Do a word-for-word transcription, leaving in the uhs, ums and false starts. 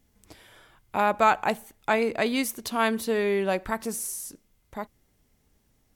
Uh, but I, th- I I used the time to like practice